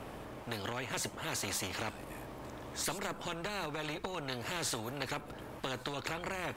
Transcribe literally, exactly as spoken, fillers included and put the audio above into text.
หนึ่งร้อยห้าสิบห้าซีซีครับสำหรับ Honda Vario หนึ่งห้าศูนย์นะครับเปิดตัวครั้งแรก